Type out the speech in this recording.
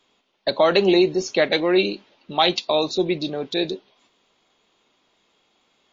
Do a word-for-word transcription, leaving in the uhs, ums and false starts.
Accordingly, this category might also be denoted